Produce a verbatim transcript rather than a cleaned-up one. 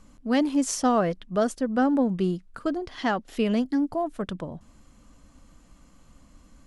When he saw it, Buster Bumblebee couldn't help feeling uncomfortable.